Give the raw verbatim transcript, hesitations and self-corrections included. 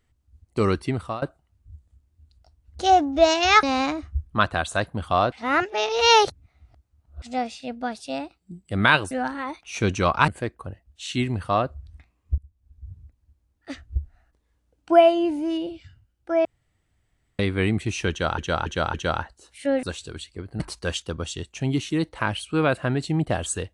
دوروتی میخواد که بره. مترسک میخواد هم بره داشته باشه یه مغز شجاعت فکر کنه. شیر میخواد بریوی بریوری میشه شجاعت شجاعت شجاعت داشته باشه که بتونه داشته باشه، چون یه شیر ترسوه و از همه چی میترسه.